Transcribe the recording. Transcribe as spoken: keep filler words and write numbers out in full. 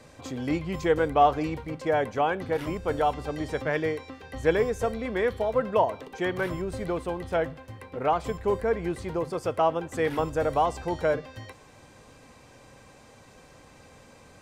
लीगी चेयरमैन बागी PTI join कर ली। पंजाब असम्बली से पहले जिले असम्बली में फॉरवर्ड ब्लॉक चेयरमैन यूसी दो सौ उनसठ राशिद खोखर, यूसी दो सौ सत्तावन से मंजर अब्बास खोखर